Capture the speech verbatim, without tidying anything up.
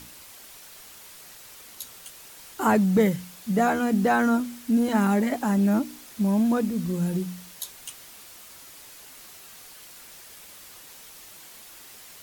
Àgbẹ̀ darandaran ni Ààrẹ àná Muhammadu Buhari.